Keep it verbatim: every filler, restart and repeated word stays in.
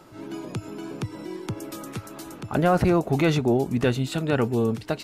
안녕하세요. 고귀하시고 위대하신 시청자 여러분, 피딱지